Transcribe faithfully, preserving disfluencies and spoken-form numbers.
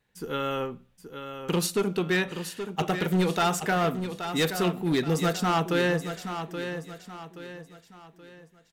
prostoru tobě a ta první otázka je v celku jednoznačná, to je